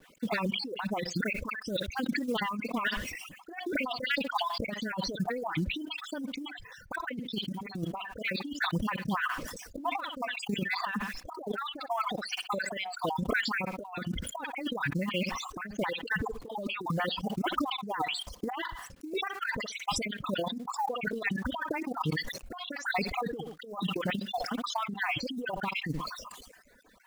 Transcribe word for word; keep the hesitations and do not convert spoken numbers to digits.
การที่อยู่อาศัยสำเร็จความเกิดท่านขึ้นแล้วนะคะเรื่องรายได้ของประชาชนไต้หวันที่ไม่ขึ้นที่ก็เป็นอีกหนึ่งปัจจัยที่สำคัญค่ะเมื่อวันนี้นะคะต้องบอกว่าประมาณ หกสิบเปอร์เซ็นต์ ของประชากรทั่วไต้หวันนะคะอาศัยการรวมตัวอยู่ในหกนครใหญ่และมากกว่า เจ็ดสิบเปอร์เซ็นต์ ของครัวเรือนทั่วไต้หวันต้องอาศัยการรวมตัวอยู่ในหกนครใหญ่เช่นเดียวกัน